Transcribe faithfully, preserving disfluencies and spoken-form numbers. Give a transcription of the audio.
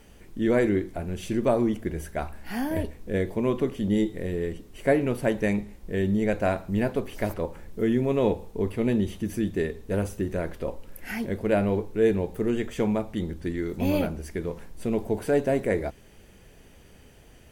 いわゆるあのシルバーウィークですが、はいえー、この時に、えー、光の祭典、えー、新潟港ピカというものを去年に引き継いでやらせていただくと、はいえー、これあの例のプロジェクションマッピングというものなんですけど、えー、その国際大会が